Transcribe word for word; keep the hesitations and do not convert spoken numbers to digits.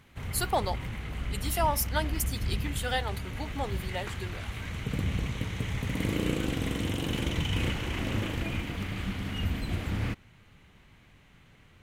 Cependant, les différences linguistiques et culturelles entre groupements de villages demeurent.